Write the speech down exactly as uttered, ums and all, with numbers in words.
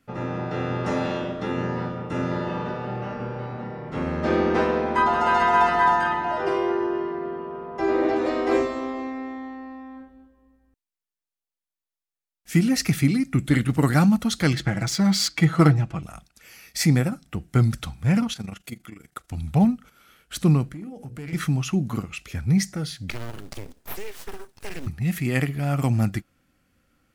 Φίλες και φίλοι του τρίτου προγράμματος, καλησπέρα σας και χρόνια πολλά. Σήμερα το πέμπτο μέρος ενός κύκλου εκπομπών, στον οποίο ο περίφημος Ούγγρος πιανίστας Γκέοργι ερμηνεύει έργα ρομαντικού.